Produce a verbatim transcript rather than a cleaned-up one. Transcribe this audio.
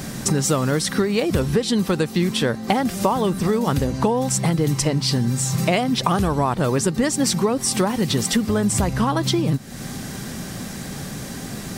Business owners create a vision for the future and follow through on their goals and intentions. Ange Honorato is a business growth strategist who blends psychology and